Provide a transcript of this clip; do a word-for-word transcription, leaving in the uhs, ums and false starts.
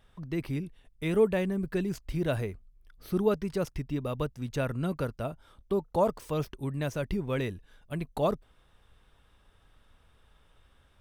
देखील एरोडायनॅमिकली स्थिर आहे, सुरुवातीच्या स्थितीबाबत विचार न करता तो कॉर्क फर्स्ट उडण्यासाठी वळेल आणि कॉर्क